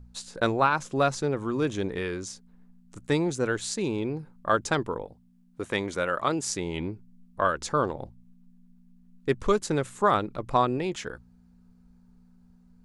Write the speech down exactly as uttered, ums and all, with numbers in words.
and last lesson of religion is, the things that are seen are temporal, the things that are unseen are eternal. It puts an affront upon nature.